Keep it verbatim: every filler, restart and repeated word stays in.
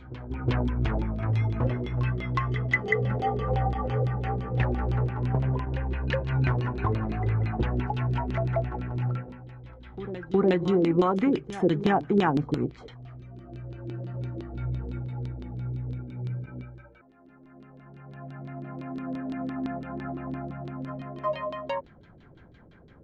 Uređuje vodi Srđa Janković.